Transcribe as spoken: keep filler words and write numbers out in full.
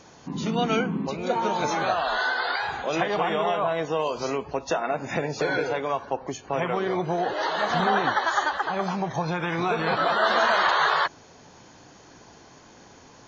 증언을 직접 들어보겠습니다. 원래 저희 영화상에서 별로 벗지 않아도 되는 시험인데 자기가 막 벗고 싶어 하더라고요. 해보이는 거 보고 감독님, 아, 여기 한번 벗어야 되는 거 아니에요?